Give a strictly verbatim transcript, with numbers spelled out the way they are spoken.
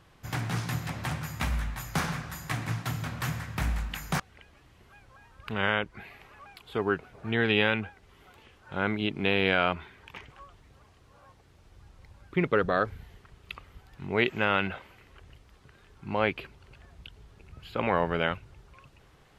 Alright, so we're near the end. I'm eating a uh, peanut butter bar. I'm waiting on Mike somewhere over there.